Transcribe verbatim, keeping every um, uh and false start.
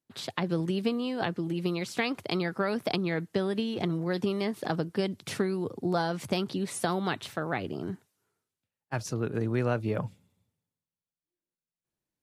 I believe in you. I believe in your strength and your growth and your ability and worthiness of a good, true love. Thank you so much for writing. Absolutely. We love you.